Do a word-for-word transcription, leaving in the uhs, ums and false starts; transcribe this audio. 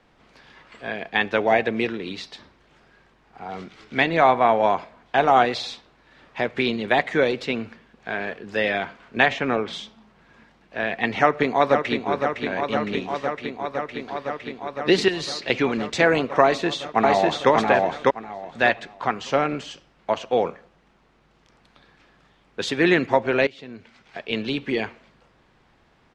uh, and the wider Middle East. Um, many of our allies have been evacuating uh, their nationals uh, and helping other helping people other uh, in need. Other people, other people, other people, other this is a humanitarian crisis on our doorstep that concerns us all. The civilian population in Libya